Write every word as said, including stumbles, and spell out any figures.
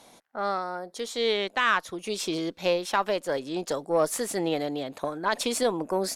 呃，就是大厨具其实陪消费者已经走过四十年的年头。那其实我们公司